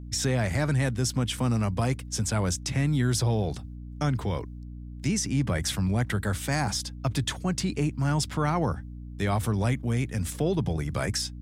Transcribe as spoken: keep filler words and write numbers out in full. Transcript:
say I haven't had this much fun on a bike since I was ten years old, unquote. These e-bikes from Lectric are fast, up to twenty-eight miles per hour. They offer lightweight and foldable e-bikes,